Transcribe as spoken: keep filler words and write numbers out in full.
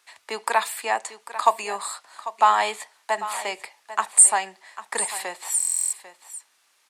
Bywgraffiad, cofiwch, Baedd Benthyg, Atsain, Griffiths.